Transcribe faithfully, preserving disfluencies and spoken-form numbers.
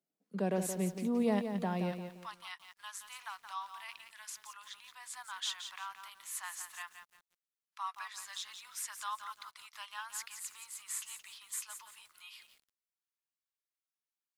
ga razsvetljuje, da je upanje nas dela dobre in razpoložljive za naše brate in sestre. Papež zaželi vse dobro tudi italijanski zvezi slepih in slabovidnih.